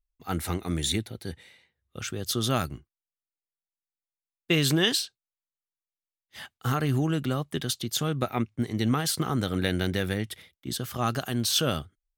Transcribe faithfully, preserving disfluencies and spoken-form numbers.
am Anfang amüsiert hatte, war schwer zu sagen. »Business?« Harry Hole glaubte, dass die Zollbeamten in den meisten anderen Ländern der Welt dieser Frage einen Sir